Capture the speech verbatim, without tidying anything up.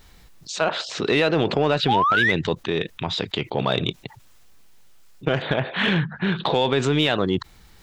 シャツ、いやでも友達も仮免取ってました、結構前に。神戸済みやのに